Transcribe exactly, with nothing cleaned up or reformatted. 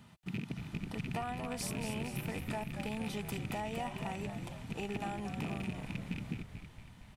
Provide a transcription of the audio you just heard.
The town was named for Captain Jedediah Hyde, a landowner.